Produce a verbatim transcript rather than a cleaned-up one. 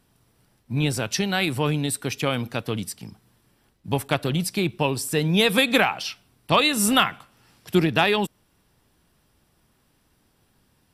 Nie zaczynaj wojny z Kościołem katolickim, bo w katolickiej Polsce nie wygrasz. To jest znak, który dają